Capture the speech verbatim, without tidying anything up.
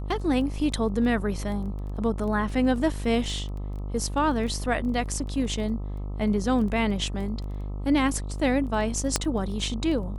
At length he told them everything, about the laughing of the fish, his father's threatened execution, and his own banishment, and asked their advice as to what he should do.